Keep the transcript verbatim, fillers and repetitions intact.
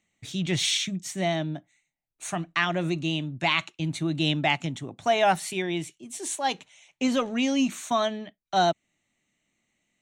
He just shoots them from out of a game back into a game, back into a playoff series. It's just like, is a really fun uh,